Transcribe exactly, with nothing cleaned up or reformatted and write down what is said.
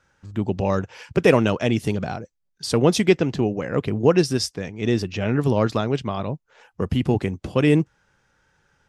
Google Bard, but they don't know anything about it. So once you get them to aware, okay, what is this thing? It is a generative large language model where people can put in